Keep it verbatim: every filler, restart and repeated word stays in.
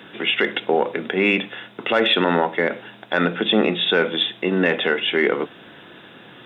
restrict or impede the place on the market and the putting in service in their territory of a